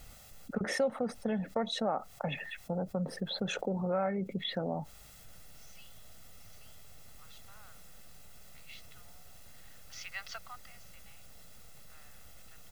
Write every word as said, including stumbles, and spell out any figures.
Porque se ele fosse transporte, sei lá, às vezes pode acontecer pessoas escorregar e tipo, sei lá. Acidentes acontecem, né?